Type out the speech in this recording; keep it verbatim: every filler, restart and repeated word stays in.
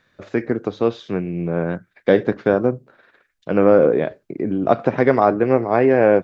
افتكر طشاش من آه، حكايتك فعلا. انا بقى يعني الاكتر حاجه معلمه معايا